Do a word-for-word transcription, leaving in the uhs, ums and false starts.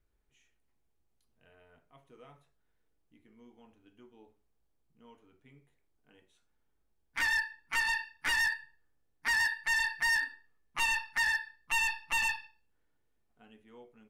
Uh, after that you can move on to the double note of the pink, and it's and if you open and